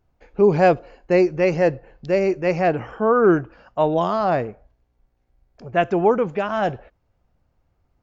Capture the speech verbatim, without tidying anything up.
who have they they had they they had heard a lie, that the Word of God